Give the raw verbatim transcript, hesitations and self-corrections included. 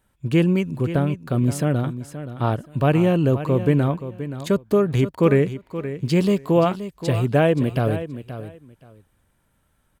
ᱜᱮᱞᱢᱤᱫ ᱜᱚᱴᱟᱝ ᱠᱟᱹᱢᱤᱥᱟᱬᱟ ᱟᱨ ᱵᱟᱨᱭᱟ ᱞᱟᱹᱣᱠᱟᱹ ᱵᱮᱱᱟᱣ ᱪᱚᱛᱛᱚᱨ ᱰᱷᱤᱯ ᱠᱚᱨᱮ ᱡᱮᱞᱮ ᱠᱚᱣᱟᱜ ᱪᱟᱹᱦᱤᱫᱟᱭ ᱢᱮᱴᱟᱣ ᱮᱫᱟ ᱾